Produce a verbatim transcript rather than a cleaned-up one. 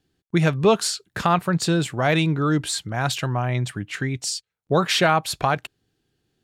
We have books, conferences, writing groups, masterminds, retreats, workshops, podcasts.